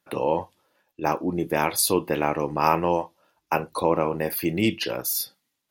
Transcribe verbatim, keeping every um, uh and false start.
Do, la universo de la romano ankoraŭ ne finiĝas.